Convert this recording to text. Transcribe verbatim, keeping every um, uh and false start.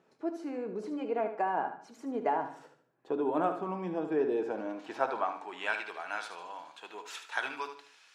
스포츠 무슨 얘기를 할까 싶습니다. 저도 워낙 손흥민 선수에 대해서는 기사도 많고 이야기도 많아서 저도 다른 것